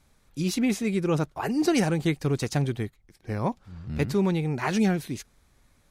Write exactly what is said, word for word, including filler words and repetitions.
이십일 세기 들어서 완전히 다른 캐릭터로 재창조돼요. 음. 배트우먼 얘기는 나중에 할 수 있어요.